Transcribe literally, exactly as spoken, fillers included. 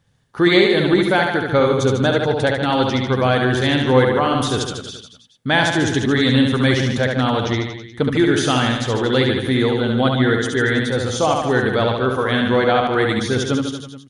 Create and refactor codes of medical technology providers' Android ROM systems. Master's degree in information technology, computer science or related field, and one-year experience as a software developer for Android operating systems.